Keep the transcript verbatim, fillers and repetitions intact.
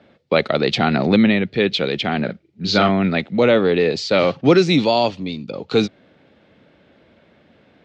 Like, are they trying to eliminate a pitch? Are they trying to zone? Like, whatever it is. So what does evolve mean, though? Because